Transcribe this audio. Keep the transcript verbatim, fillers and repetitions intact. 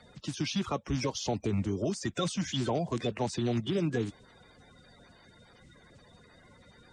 qui se chiffre à plusieurs centaines d'euros. C'est insuffisant, regrette l'enseignante Guylaine David.